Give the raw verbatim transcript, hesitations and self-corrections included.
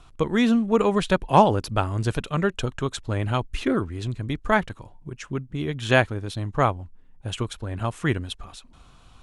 But reason would overstep all its bounds if it undertook to explain how pure reason can be practical, which would be exactly the same problem as to explain how freedom is possible.